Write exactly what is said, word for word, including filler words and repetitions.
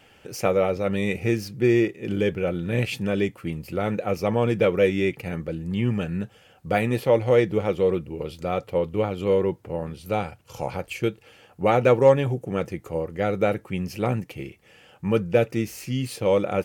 صدراعظم حزب لیبرال نشنال کوینزلند از زمان دوره کمبل نیومن بین سالهای دو هزار و دوازده تا دو هزار و پانزده خواهد شد و دوران حکومت کارگر در کوینزلند که مدت سی سال از